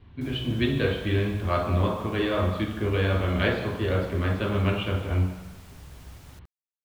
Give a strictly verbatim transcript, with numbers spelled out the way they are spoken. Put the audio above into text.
Olympischen Winterspielen traten Nordkorea und Südkorea beim Eishockey als gemeinsame Mannschaft an.